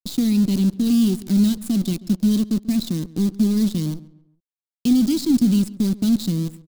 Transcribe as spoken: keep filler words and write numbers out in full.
ensuring that employees are not subject to political pressure or coercion. In addition to these core functions,